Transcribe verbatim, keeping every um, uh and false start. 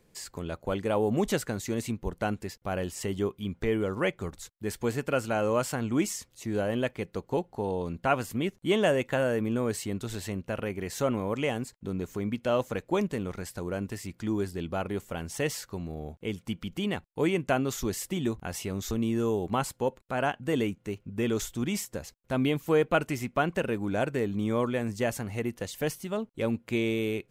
con la cual grabó muchas canciones importantes para el sello Imperial Records. Después se trasladó a San Luis, ciudad en la que tocó con Tav Smith, y en la década de mil novecientos sesenta regresó a Nueva Orleans, donde fue invitado frecuente en los restaurantes y clubes del barrio francés como el Tipitina, orientando su estilo hacia un sonido más pop para deleite de los turistas. También fue participante regular del New Orleans Jazz and Heritage Festival, y aunque